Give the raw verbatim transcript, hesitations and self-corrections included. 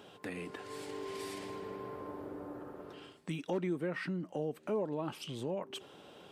Dead. The audio version of Our Last Resort